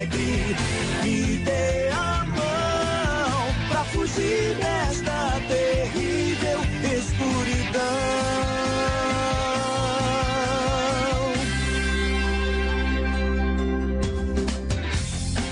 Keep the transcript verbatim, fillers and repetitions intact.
Me dê a mão pra fugir desta terrível escuridão.